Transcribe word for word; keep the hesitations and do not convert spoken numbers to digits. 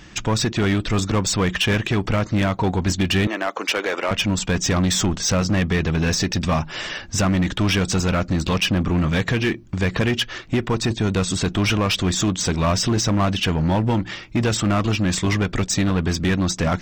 Posjetio je jutros grob svoje kćerke u pratnji jakog obezbjeđenja, nakon čega je vraćen u specijalni sud, saznaje B devedeset dva. Zamjenik tužioca za ratne zločine Bruno Vekadži, Vekarić je podsjetio da su se tužilaštvo i sud saglasili sa Mladićevom molbom i da su nadležne službe procijenile bezbjednost te akcije